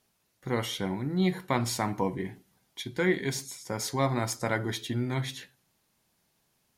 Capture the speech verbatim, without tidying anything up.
"Proszę, niech pan sam powie, czy to jest ta sławna stara gościnność?"